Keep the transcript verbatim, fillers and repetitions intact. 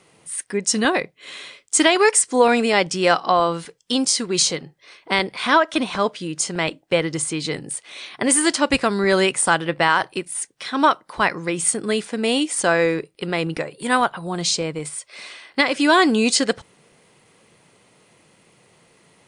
It's good to know. Today we're exploring the idea of intuition and how it can help you to make better decisions. And this is a topic I'm really excited about. It's come up quite recently for me, so it made me go, you know what, I want to share this. Now, if you are new to the